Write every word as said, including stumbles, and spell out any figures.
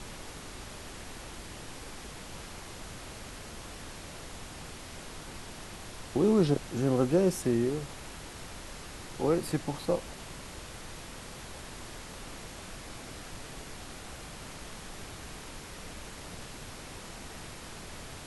Oui, oui, j'ai- j'aimerais bien essayer. Oui, c'est pour ça.